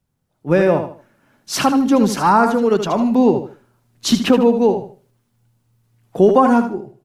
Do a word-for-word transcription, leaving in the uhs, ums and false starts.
왜요? 삼중 사중으로 전부 지켜보고 고발하고